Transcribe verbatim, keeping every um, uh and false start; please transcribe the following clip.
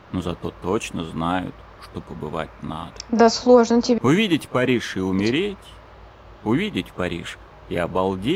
но зато точно знают, что побывать надо. Да сложно тебе. Увидеть Париж и умереть, увидеть Париж и обалдеть.